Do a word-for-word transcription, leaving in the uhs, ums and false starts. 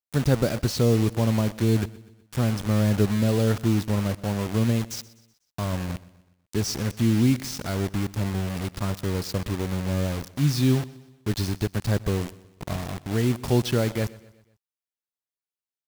different type of episode with one of my good friends, Miranda Miller, who's one of my former roommates. Um, this in a few weeks, I will be attending a concert that some people may know as Izu, which is a different type of uh, rave culture, I guess.